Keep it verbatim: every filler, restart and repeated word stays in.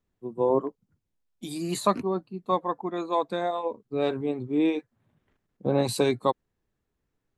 do Douro. E só que eu aqui estou à procura de hotel, de Airbnb, eu nem sei qual.